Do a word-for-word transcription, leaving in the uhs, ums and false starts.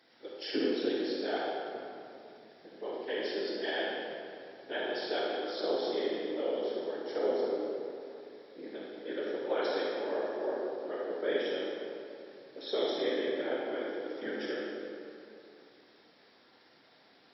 of choosing step in both cases, and then the step of associating those who are chosen, either, either for blessing or for reprobation, associating them with the future.